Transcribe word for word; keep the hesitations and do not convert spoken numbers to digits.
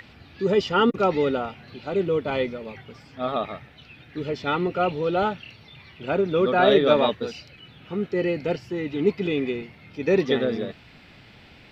तू है शाम का भोला घर लौट आएगा वापस। हाँ हाँ तू है शाम का भोला घर लौट आएगा वापस। हम तेरे दर से जो निकलेंगे किधर जाएंगे।